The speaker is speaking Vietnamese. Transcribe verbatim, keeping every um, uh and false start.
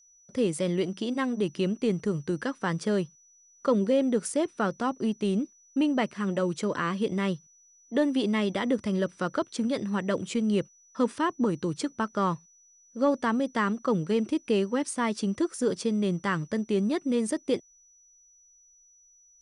có thể rèn luyện kỹ năng để kiếm tiền thưởng từ các ván chơi. Cổng game được xếp vào top uy tín, minh bạch hàng đầu châu Á hiện nay. Đơn vị này đã được thành lập và cấp chứng nhận hoạt động chuyên nghiệp, hợp pháp bởi tổ chức Parkour. Go tám mươi tám cổng game thiết kế website chính thức dựa trên nền tảng tân tiến nhất nên rất tiện